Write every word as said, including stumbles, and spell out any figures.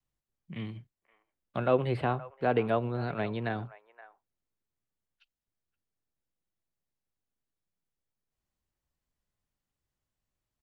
Ừ. Còn ông thì sao? Gia đình ông dạo này như nào?